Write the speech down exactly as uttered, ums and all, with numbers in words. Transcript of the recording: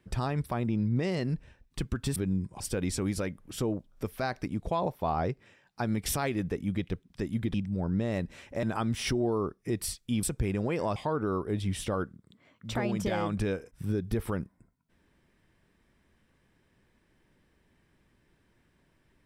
time finding men to participate in studies. So he's like, so the fact that you qualify, I'm excited that you get to that you get to need more men, and I'm sure it's participate in weight loss harder as you start Trying going to... down to the different.